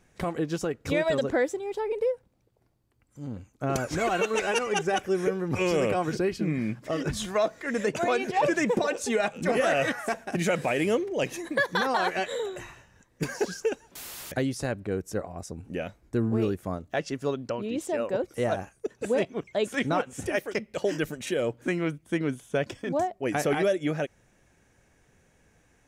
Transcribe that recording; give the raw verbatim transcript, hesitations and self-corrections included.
it just like. You remember the like, person you were talking to? Mm. Uh, no, I don't. Re I don't exactly remember much of the conversation. Mm. Uh, drunk, or did they punch? Did they punch you afterwards? Yeah. Did you try biting them? Like no. I, I, it's just, I used to have goats. They're awesome. Yeah, they're Wait. really fun. Actually, I feel like donkey. You used to have goats? Yeah. Wait, like thing not different, whole different show. Thing was thing was second. What? Wait, so I, you had you had.